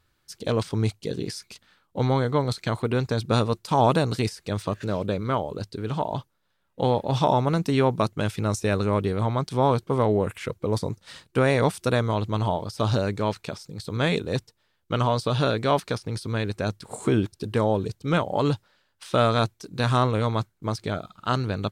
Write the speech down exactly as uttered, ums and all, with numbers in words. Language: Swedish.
eller för mycket risk. Och många gånger så kanske du inte ens behöver ta den risken för att nå det målet du vill ha. Och, och har man inte jobbat med en finansiell rådgivare, har man inte varit på vår workshop eller sånt, då är ofta det målet man har så hög avkastning som möjligt. Men ha en så hög avkastning som möjligt är ett sjukt dåligt mål. För att det handlar ju om att man ska använda